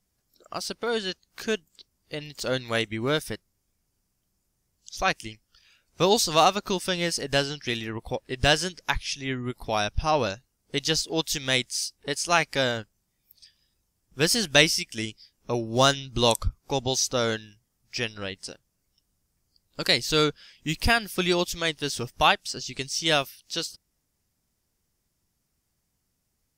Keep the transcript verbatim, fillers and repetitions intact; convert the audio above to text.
I suppose it could in its own way be worth it. Slightly. But also the other cool thing is it doesn't really require it doesn't actually require power. It just automates. It's like a this is basically a one block cobblestone generator. Okay, so you can fully automate this with pipes. As you can see, I've just